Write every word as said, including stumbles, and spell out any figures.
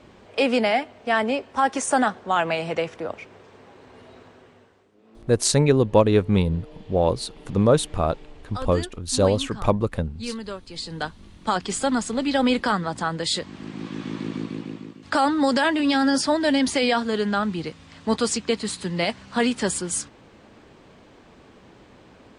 evine yani Pakistan'a varmayı hedefliyor. That singular body of men was, for the most part, composed of zealous Republicans. yirmi dört yaşında, Pakistan asıllı bir Amerikan vatandaşı. Khan, modern dünyanın son dönem seyyahlarından biri. Motosiklet üstünde, haritasız,